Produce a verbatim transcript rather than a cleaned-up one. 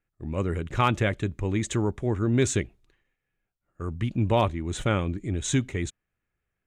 Her mother had contacted police to report her missing. Her beaten body was found in a suitcase.